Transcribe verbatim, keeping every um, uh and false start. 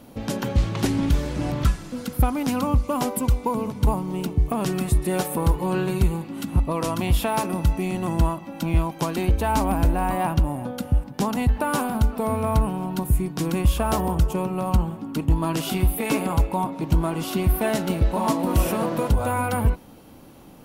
Family road bound to call me, always there for only you. Ọ̀rọ̀ mi ṣàlùm bínú wọn, mi ò kàn lè já wà láyà mọ́. Mo ní táǹtọ́ lọ́rùn, mo fi bèrè ṣáwọn jọ lọ́rùn. Èdùmàrè ṣe fẹ́ ọ̀kan, Èdùmàrè ṣe fẹ́ nìkan. Oṣù tó dára